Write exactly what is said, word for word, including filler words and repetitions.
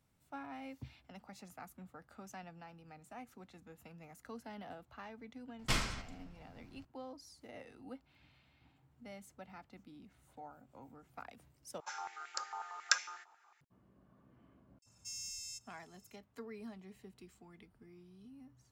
five, and the question is asking for cosine of ninety minus x, which is the same thing as cosine of pi over two minus x, and you know they're equal, so this would have to be four over five. So all right, let's get three hundred fifty-four degrees.